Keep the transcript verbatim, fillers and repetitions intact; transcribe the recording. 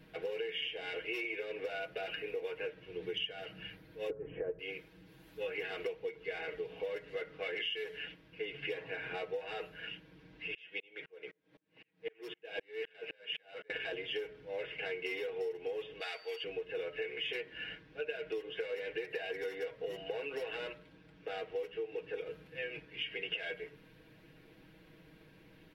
بار شرقی ایران و برخی نقاط از جنوب شرق باد شدید گاهی همراه با گرد و خاک و کاهش کیفیت هوا هم پیش بینی می‌کنیم. امروز دریای خزر شرق خلیج فارس تنگه هرمز مواج متلاطم میشه و در دو روز آینده دریای عمان رو هم مواج متلاطم پیش بینی کردیم.